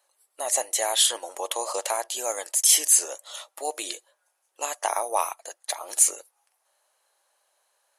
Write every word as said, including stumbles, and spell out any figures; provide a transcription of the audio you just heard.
纳赞加是蒙博托和他第二任妻子波比拉达瓦的长子。